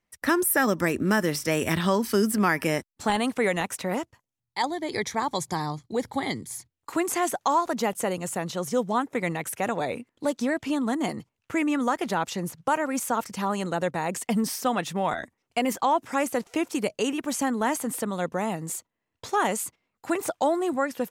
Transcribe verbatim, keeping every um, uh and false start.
Come celebrate Mother's Day at Whole Foods Market. Planning for your next trip? Elevate your travel style with Quince. Quince has all the jet-setting essentials you'll want for your next getaway, like European linen, premium luggage options, buttery soft Italian leather bags, and so much more. And is all priced at fifty to eighty percent less than similar brands. Plus, Quince only works with